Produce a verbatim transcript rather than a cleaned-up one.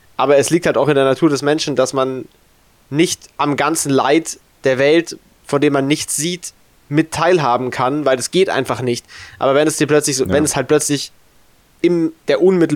Aber es liegt halt auch in der Natur des Menschen, dass man nicht am ganzen Leid der Welt, von dem man nichts sieht, mit teilhaben kann, weil das geht einfach nicht. Aber wenn es dir plötzlich so, ja. wenn es halt plötzlich in der unmittelbaren